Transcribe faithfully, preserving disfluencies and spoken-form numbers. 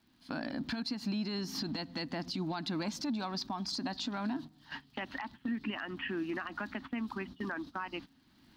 uh, protest leaders that, that, that you want arrested. Your response to that, Sharona? That's absolutely untrue. You know, I got that same question on Friday